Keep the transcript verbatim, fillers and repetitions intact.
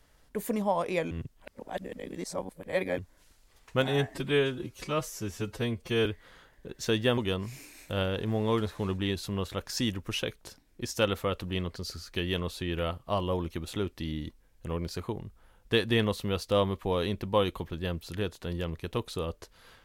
Då får ni ha el. Mm. Men är inte det klassiskt? Jag tänker så här, jämmogen eh, i många organisationer blir som någon slags sidoprojekt istället för att det blir något som ska genomsyra alla olika beslut i en organisation. Det, det är något som jag stör mig på, inte bara i kopplat jämställdhet utan jämlikhet också, att